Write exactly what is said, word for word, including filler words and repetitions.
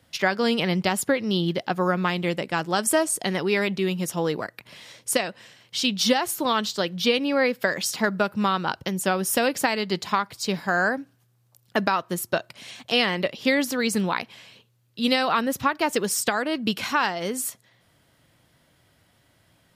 struggling and in desperate need of a reminder that God loves us and that we are doing his holy work. So she just launched like January first, her book Mom Up. And so I was so excited to talk to her about this book. And here's the reason why. You know, on this podcast, it was started because